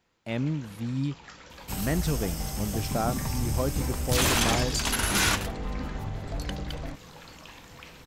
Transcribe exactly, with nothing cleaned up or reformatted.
M wie Mentoring. Und wir starten die heutige Folge mal